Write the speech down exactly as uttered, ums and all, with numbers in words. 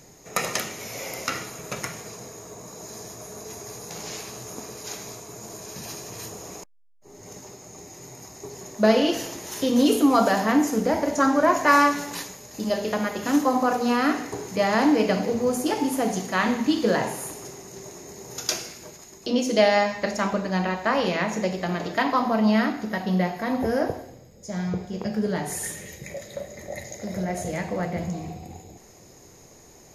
Baik, ini semua bahan sudah tercampur rata. Tinggal kita matikan kompornya dan wedang uwu siap disajikan di gelas. Ini sudah tercampur dengan rata ya, sudah kita matikan kompornya, kita pindahkan ke cangkir, ke gelas. Ke gelas ya, ke wadahnya.